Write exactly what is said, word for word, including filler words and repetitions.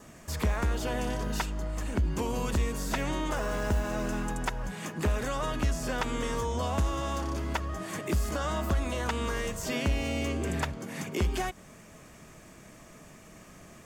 Скажешь, будет зима, дороги замело, и снова не найти. И как